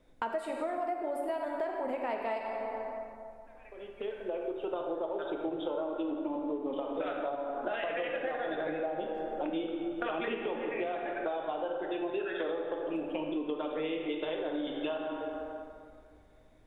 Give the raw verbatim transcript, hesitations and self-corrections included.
आता चिपळूणमध्ये पोहोचल्यानंतर पुढे काय काय? ते लाईव्ह दृश्य दाखवत आहोत. चिपळूण शहरामध्ये मुख्यमंत्री उद्धव ठाकरे आणि गांधी चौक त्या बाजारपेठेमध्ये सर्वप्रथम मुख्यमंत्री उद्धव ठाकरे येत आहेत आणि इथल्या